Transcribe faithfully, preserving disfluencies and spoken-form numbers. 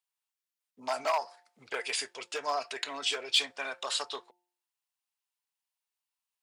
Ma no, perché se portiamo la tecnologia recente nel passato